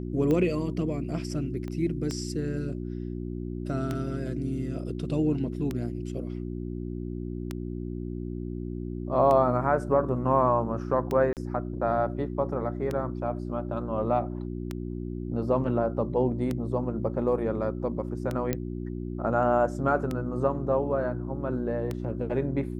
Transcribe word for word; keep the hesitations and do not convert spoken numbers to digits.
والورق اه طبعا احسن بكتير، بس آه آه، يعني التطور مطلوب يعني بصراحة. اه انا حاسس برضو ان هو مشروع كويس، حتى في الفترة الأخيرة مش عارف سمعت عنه ولا لا، النظام اللي هيطبقوه جديد، نظام البكالوريا اللي هيطبق في الثانوي. انا سمعت ان النظام ده هو يعني هم اللي شغالين بيه